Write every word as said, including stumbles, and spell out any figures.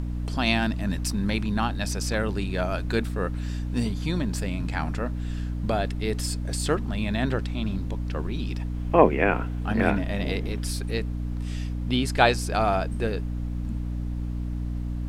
plan, and it's maybe not necessarily uh, good for the humans they encounter, but it's certainly an entertaining book to read. Oh yeah, I yeah. mean, and it, it's it. These guys, uh, the